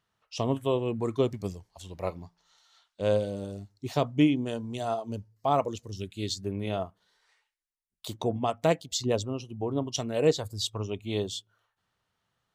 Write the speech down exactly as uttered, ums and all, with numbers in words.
στο ανώτατο εμπορικό επίπεδο αυτό το πράγμα. Ε, είχα μπει με, μια, με πάρα πολλές προσδοκίες στην ταινία και κομματάκι ψηλιασμένος ότι μπορεί να μου τους αναιρέσει αυτές τις προσδοκίες